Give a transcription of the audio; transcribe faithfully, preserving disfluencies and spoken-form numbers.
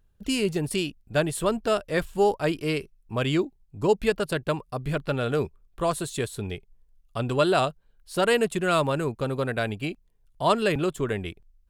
ప్రతి ఏజెన్సీ దాని స్వంత ఎఫ్ఓఐఏ మరియు గోప్యతా చట్టం అభ్యర్థనలను ప్రాసెస్ చేస్తుంది, అందువల్ల సరైన చిరునామాను కనుగొనడానికి ఆన్లైన్లో చూడండి.